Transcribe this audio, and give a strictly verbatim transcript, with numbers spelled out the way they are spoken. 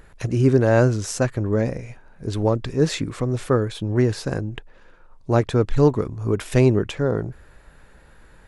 And even as the second ray is wont to issue from the first and reascend, like to a pilgrim who would fain return,